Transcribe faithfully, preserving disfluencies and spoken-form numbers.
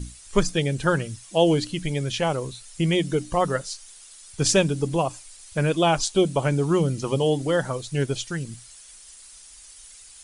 Twisting and turning, always keeping in the shadows, he made good progress, descended the bluff, and at last stood behind the ruins of an old warehouse near the stream.